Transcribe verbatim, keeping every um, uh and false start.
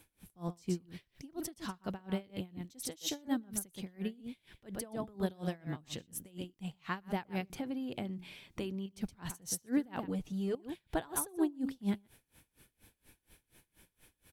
to be able to talk about it and just assure them of security, but don't belittle their emotions. They they have that reactivity and they need to process through that with you, but also when you can't